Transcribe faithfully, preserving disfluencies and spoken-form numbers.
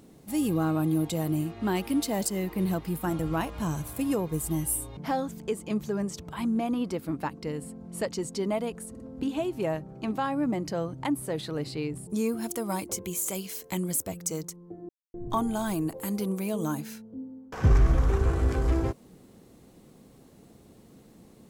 Wherever you are on your journey, My Concerto can help you find the right path for your business. Health is influenced by many different factors, such as genetics, behavior, environmental, and social issues. You have the right to be safe and respected, online and in real life.